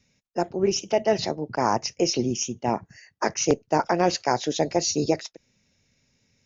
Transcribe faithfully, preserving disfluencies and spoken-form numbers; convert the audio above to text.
La publicitat dels advocats és lícita, excepte en els casos en què sigui expressament prohibida.